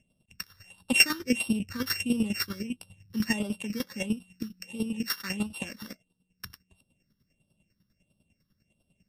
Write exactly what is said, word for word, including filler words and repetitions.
Upon issue posthumously entitled Sugar Prince became his final project.